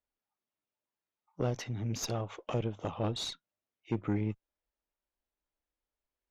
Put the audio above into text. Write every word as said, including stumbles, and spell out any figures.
Letting himself out of the house, he breathed.